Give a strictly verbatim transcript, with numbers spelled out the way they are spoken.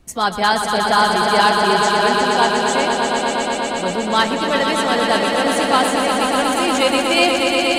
સ્વાભ્યાસ કરતા વિદ્યાર્થીએ જીવન ટૂંકાવ્યું છે. વધુ માહિતી મેળવી સંવાદદાતા વિક્રમસિંહ પાસે. વિક્રમસિંહ, જે રીતે